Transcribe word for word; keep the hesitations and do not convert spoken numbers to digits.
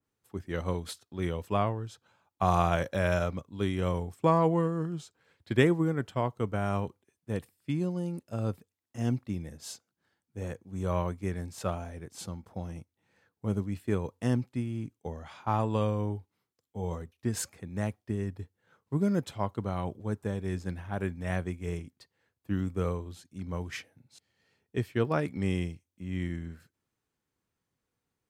with your host, Leo Flowers. I am Leo Flowers. Today we're going to talk about that feeling of emptiness that we all get inside at some point, whether we feel empty or hollow or disconnected. We're going to talk about what that is and how to navigate through those emotions. If you're like me, you've